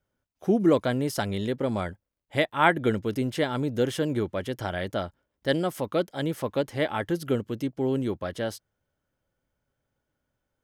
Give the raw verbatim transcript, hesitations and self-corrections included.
खूब लोकांनी सांगिल्लेप्रमाण, हे आठ गणपतींचें आमी दर्शन घेवपाचें थारायता, तेन्ना फकत आनी फकत हे आठच गणपती पळोवन येवपाचे आस